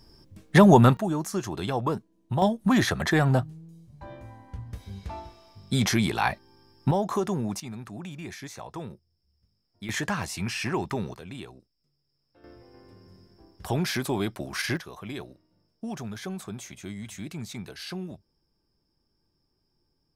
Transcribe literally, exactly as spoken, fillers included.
让我们不由自主地要问：猫为什么这样呢？一直以来，猫科动物既能独立猎食小动物，也是大型食肉动物的猎物。同时，作为捕食者和猎物，物种的生存取决于决定性的生物